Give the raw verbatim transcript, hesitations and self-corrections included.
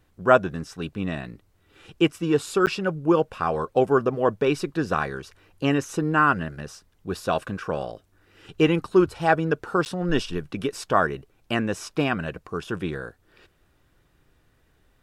rather than sleeping in. It's the assertion of willpower over the more basic desires and is synonymous with self-control. It includes having the personal initiative to get started and the stamina to persevere.